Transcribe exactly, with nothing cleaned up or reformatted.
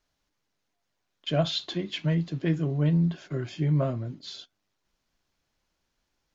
Just teach me to be the wind for a few moments.